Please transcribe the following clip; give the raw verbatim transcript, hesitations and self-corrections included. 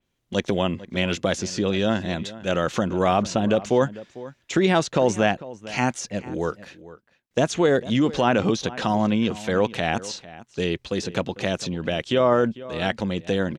like the one managed by Cecilia and that our friend Rob signed up for. Treehouse calls that Cats at Work. That's where you apply to host a colony of feral cats. They place a couple cats in your backyard, they acclimate there and